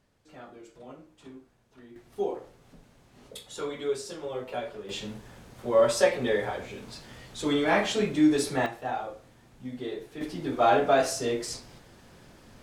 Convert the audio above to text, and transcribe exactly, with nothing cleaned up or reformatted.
count, there's one, two, three, four. So we do a similar calculation for our secondary hydrogens. So when you actually do this math out, you get fifty divided by six